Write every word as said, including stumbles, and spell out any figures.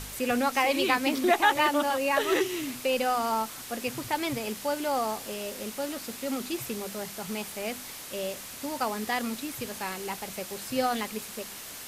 si lo no académicamente sí, claro. hablando, digamos, pero porque justamente el pueblo eh, el pueblo sufrió muchísimo todos estos meses, eh, tuvo que aguantar muchísimo, o sea, la persecución, la crisis